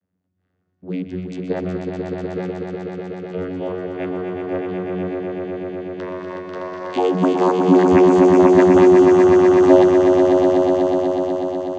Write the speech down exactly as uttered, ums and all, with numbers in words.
We do together learn more and remember.